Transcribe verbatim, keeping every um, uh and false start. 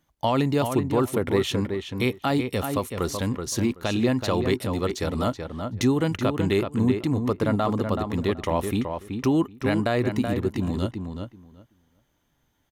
all India football federation, A I F F president Shri Kalyan Choubey എന്നിവർ ചേർന്ന് Durand കപ്പിന്റെ നൂറ്റി മുപ്പത്തിരണ്ടാമത് പതിപ്പിന്റെ ട്രോഫി ടൂർ രണ്ടായിരത്തി ഇരുപത്തിമൂന്ന്